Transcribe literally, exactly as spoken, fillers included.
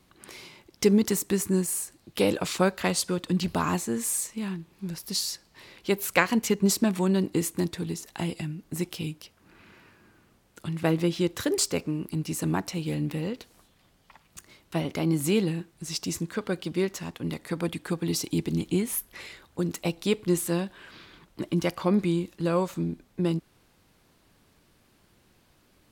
damit das Business geil erfolgreich wird. Und die Basis, ja, wirst dich jetzt garantiert nicht mehr wundern, ist natürlich I am the cake. Und weil wir hier drin stecken in dieser materiellen Welt, weil deine Seele sich diesen Körper gewählt hat und der Körper die körperliche Ebene ist und Ergebnisse in der Kombi laufen,